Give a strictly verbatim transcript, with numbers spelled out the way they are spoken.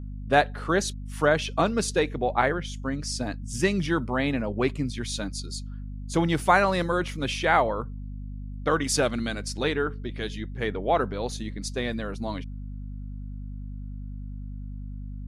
That crisp, fresh, unmistakable Irish Spring scent zings your brain and awakens your senses. So when you finally emerge from the shower, thirty-seven minutes later, because you pay the water bill so you can stay in there as long as